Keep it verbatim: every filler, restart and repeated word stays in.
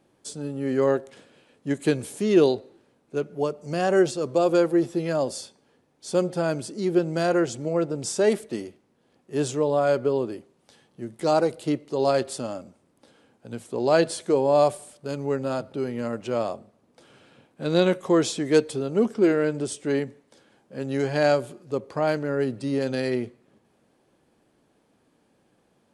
in New York, you can feel that what matters above everything else, sometimes even matters more than safety, is reliability. You've got to keep the lights on. And if the lights go off, then we're not doing our job. And then, of course, you get to the nuclear industry, and you have the primary D N A